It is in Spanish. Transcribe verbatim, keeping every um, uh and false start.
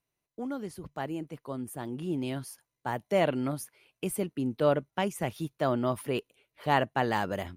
Uno de sus parientes consanguíneos paternos es el pintor paisajista Onofre Jarpa Labra.